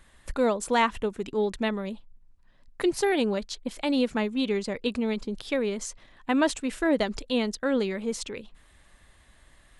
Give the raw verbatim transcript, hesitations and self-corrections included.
The girls laughed over the old memory, concerning which, if any of my readers are ignorant and curious, I must refer them to Anne's earlier history.